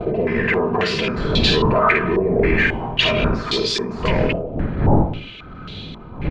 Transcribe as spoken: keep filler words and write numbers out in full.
Interim President, Doctor William H. Chapman was installed.